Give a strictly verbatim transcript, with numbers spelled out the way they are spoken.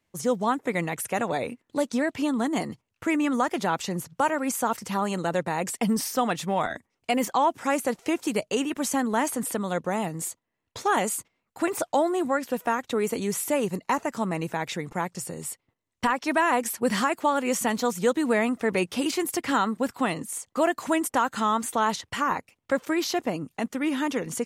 you'll want for your next getaway, like European linen, premium luggage options, buttery soft Italian leather bags, and so much more. And is all priced at fifty to eighty percent less than similar brands. Plus, Quince only works with factories that use safe and ethical manufacturing practices. Pack your bags with high-quality essentials you'll be wearing for vacations to come with Quince. Go to quince.com slash pack for free shipping and three hundred